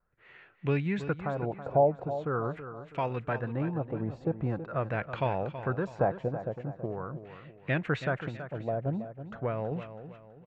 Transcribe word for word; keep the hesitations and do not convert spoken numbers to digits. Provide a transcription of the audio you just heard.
We'll use the title Called to Serve, followed by the name of the recipient of that call for this section, section four, and for sections eleven, twelve,